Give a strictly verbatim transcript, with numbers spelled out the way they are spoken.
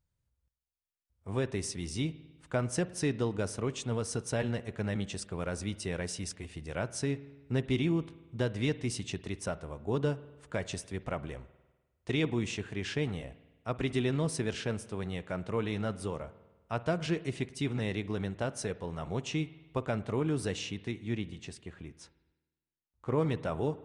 В этой связи в концепции долгосрочного социально-экономического развития Российской Федерации на период до две тысячи тридцатого года в качестве проблем, требующих решения, определено совершенствование контроля и надзора, а также эффективная регламентация полномочий по контролю защиты юридических лиц. Кроме того,